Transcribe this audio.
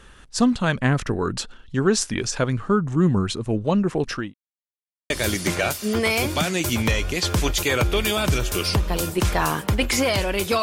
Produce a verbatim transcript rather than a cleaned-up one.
Sometime afterwards, Eurystheus, having heard rumors of a wonderful tree. Τα καλλιτικά, ναι. Που πάνε οι γυναίκες που τις κερατώνει ο άντρας τους. Τα καλλιτικά, δεν ξέρω ρε Γιώργο.